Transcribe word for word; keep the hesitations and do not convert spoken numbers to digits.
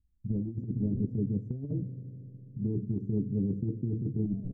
Para você, para você, dois por cento para você, que você tem